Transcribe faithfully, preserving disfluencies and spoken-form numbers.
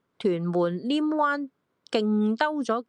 屯門稔灣徑兜咗